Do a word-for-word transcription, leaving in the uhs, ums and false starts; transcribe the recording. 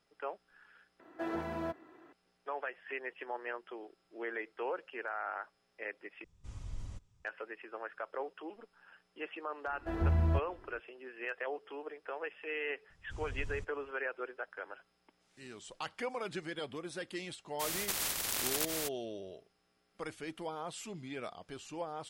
Então, não vai ser nesse momento o eleitor que irá é, decidir. Essa decisão vai ficar para outubro, e esse mandato tampão, por assim dizer, até outubro, então vai ser escolhido aí pelos vereadores da Câmara. Isso. A Câmara de Vereadores é quem escolhe o prefeito a assumir, a pessoa a assumir.